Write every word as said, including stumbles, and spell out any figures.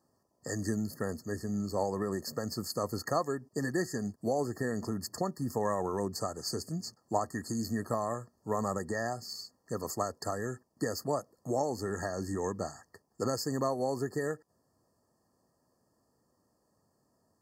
Engines, transmissions, all the really expensive stuff is covered. In addition, Walser Care includes twenty-four hour roadside assistance. Lock your keys in your car, run out of gas, have a flat tire. Guess what? Walser has your back. The best thing about Walser Care?